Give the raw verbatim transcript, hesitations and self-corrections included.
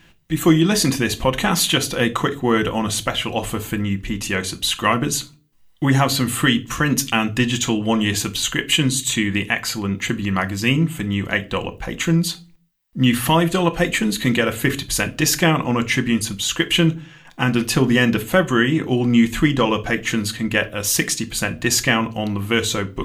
Before you listen to this podcast, just a quick word on a special offer for new P T O subscribers. We have some free print and digital one-year subscriptions to the excellent Tribune magazine for new eight dollars patrons. New five dollars patrons can get a fifty percent discount on a Tribune subscription, and until the end of February, all new three dollars patrons can get a sixty percent discount on the Verso book